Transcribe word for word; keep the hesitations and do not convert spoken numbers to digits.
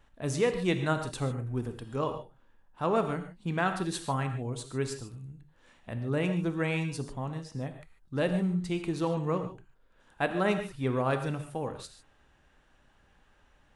As yet he had not determined whither to go. However, he mounted his fine horse Gristeling, and laying the reins upon his neck, let him take his own road. At length he arrived in a forest.